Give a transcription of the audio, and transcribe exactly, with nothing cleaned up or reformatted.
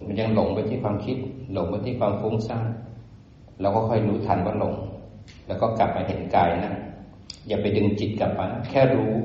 มันยังหลงไปที่ความคิดหลงไปที่ความฟุ้งซ่านเราก็ค่อยรู้ทันว่าหลงแล้วก็กลับมาเห็นกายนั่นอย่าไปดึงจิตกลับมาแค่รู้